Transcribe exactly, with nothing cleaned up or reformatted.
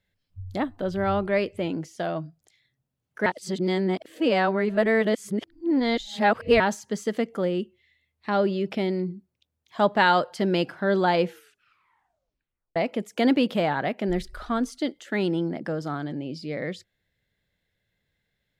Yeah, those are all great things. So, specifically how you can help out to make her life. It's going to be chaotic, and there's constant training that goes on in these years.